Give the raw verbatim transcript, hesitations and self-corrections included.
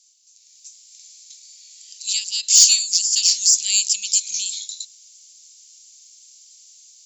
Я вообще уже сажусь на этими детьми.